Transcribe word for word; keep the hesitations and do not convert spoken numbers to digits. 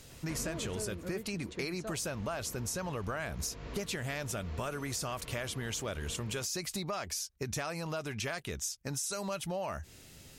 Essentials at fifty to eighty percent less than similar brands. Get your hands on buttery soft cashmere sweaters from just sixty bucks, Italian leather jackets, and so much more.